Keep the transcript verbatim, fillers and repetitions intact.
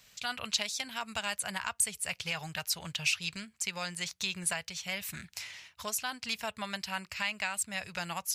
Deutschland und Tschechien haben bereits eine Absichtserklärung dazu unterschrieben. Sie wollen sich gegenseitig helfen. Russland liefert momentan kein Gas mehr über Nord